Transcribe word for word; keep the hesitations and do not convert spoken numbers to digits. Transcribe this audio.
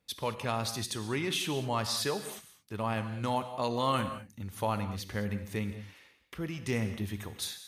This podcast is to reassure myself that I am not alone in finding this parenting thing pretty damn difficult.